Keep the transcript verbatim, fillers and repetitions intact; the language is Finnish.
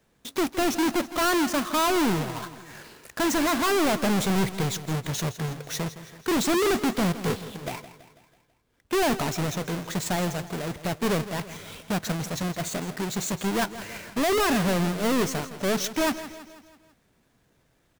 Tehtäisiin niin kuin kansa haluaa. Kansahan haluaa tämmöisen yhteiskuntasopimuksen. Kyllä semmoinen pitää tehdä. Työaikaisia sopimuksessa ei saa kyllä yhtään pidentää jaksamista, se on tässä nykyisessäkin. Ja lomarahoihin ei saa koskea.